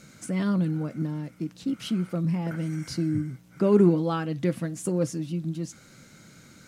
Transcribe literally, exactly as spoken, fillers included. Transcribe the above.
sound and whatnot, it keeps you from having to go to a lot of different sources. You can just